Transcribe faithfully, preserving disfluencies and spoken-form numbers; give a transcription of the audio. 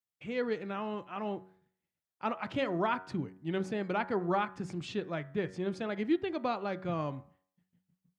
hear it and I don't, I don't, I don't, I can't rock to it. You know what I'm saying? But I can rock to some shit like this. You know what I'm saying? Like if you think about like, um,